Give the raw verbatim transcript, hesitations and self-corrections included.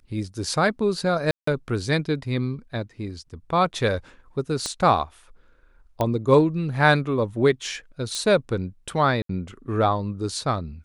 His disciples, however, presented him at his departure with a staff, on the golden handle of which a serpent twined round the sun.